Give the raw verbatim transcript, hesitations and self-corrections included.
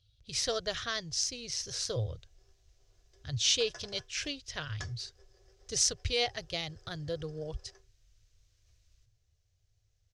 he saw the hand seize the sword and, shaking it three times, disappear again under the water.